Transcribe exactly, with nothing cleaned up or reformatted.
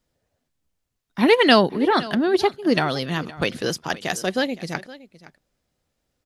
I don't even know. We don't. I mean, we technically don't really even have a point for this podcast, so I feel like I could talk.